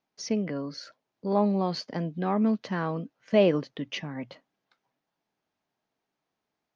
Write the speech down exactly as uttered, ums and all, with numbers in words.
Singles "Long Lost" and "Normal Town" failed to chart.